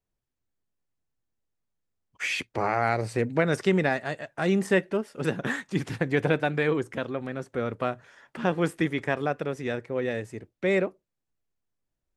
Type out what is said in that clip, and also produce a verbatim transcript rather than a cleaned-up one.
Ush, parce. Bueno, es que mira, hay, hay- hay insectos, o sea, yo, tra- yo tratando de buscar lo menos peor para justificar la atrocidad que voy a decir, pero